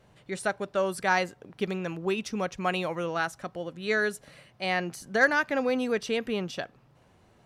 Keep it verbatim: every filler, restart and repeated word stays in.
You're stuck with those guys, giving them way too much money over the last couple of years, and they're not going to win you a championship.